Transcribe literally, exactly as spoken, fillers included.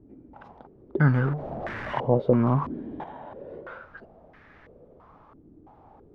Turn it awesome though.